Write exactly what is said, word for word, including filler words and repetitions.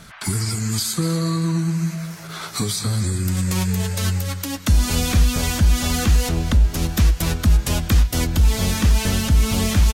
Within the sound of silence.